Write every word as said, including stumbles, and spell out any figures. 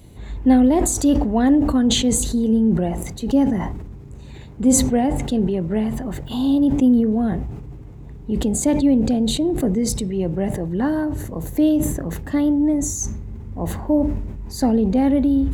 Now let's take one conscious healing breath together. This breath can be a breath of anything you want. You can set your intention for this to be a breath of love, of faith, of kindness, of hope, solidarity,